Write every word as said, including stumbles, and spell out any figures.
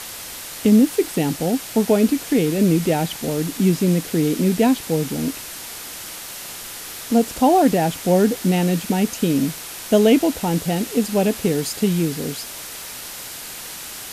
In this example, we're going to create a new dashboard using the Create New Dashboard link. Let's call our dashboard Manage My Team. The label content is what appears to users.